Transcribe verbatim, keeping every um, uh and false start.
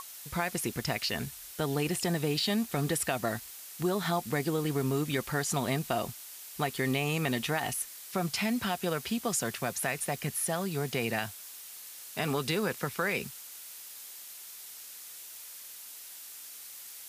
Privacy protection, the latest innovation from Discover. We'll help regularly remove your personal info, like your name and address, from ten popular people search websites that could sell your data. And we'll do it for free.